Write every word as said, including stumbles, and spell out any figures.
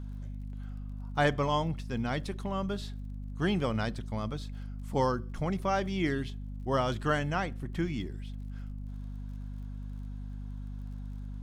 I have belonged to the Knights of Columbus, Greenville Knights of Columbus, for twenty-five years, where I was Grand Knight for two years.